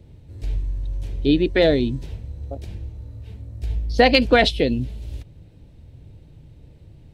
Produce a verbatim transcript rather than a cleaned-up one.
Katy Perry. Second question.